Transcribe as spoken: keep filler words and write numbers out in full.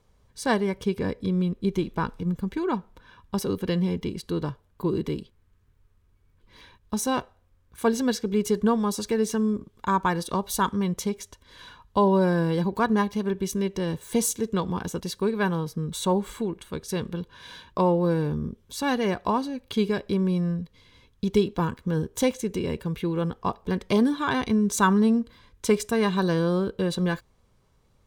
Så er det, jeg kigger i min idébank i min computer, og så ud fra den her idé stod der god idé. Og så for ligesom at det skal blive til et nummer, så skal det ligesom arbejdes op sammen med en tekst. Og øh, jeg kunne godt mærke, at det her ville blive sådan et øh, festligt nummer. Altså det skulle ikke være noget sådan sorgfuldt for eksempel. Og øh, så er det, jeg også kigger i min idébank med tekstidéer i computeren. Og blandt andet har jeg en samling tekster, jeg har lavet, øh, som jeg